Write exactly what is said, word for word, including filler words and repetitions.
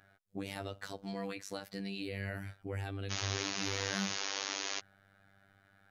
We have a couple more weeks left in the year. We're having a great year.